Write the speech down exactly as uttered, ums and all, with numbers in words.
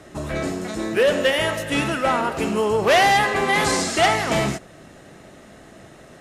They'll dance to the rock and roll.